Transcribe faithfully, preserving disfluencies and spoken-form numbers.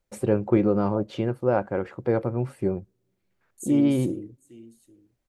tranquilo na rotina, eu falei, ah, cara, acho que eu vou pegar pra ver um filme. Sim, E, sim, sim, sim.